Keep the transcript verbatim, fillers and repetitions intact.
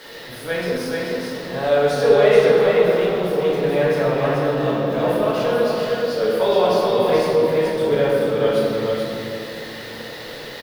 Francis, Francis. Uh, we're still waiting, still waiting for people for you to get our Belfast shows. So follow us on Facebook, Facebook, Twitter, for the most.